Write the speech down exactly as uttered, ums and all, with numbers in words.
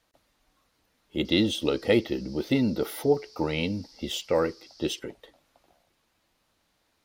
It is located within the Fort Greene Historic District.